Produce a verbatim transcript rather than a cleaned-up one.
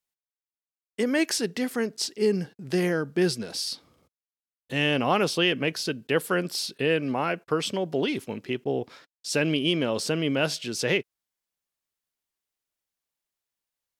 it makes a difference in their business. And honestly, it makes a difference in my personal belief when people send me emails, send me messages, say, hey,